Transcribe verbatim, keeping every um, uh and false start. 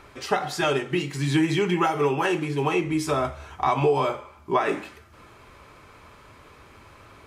trap sounding beat, because he's, he's usually rapping on Wayne beats, and Wayne beats are, are more like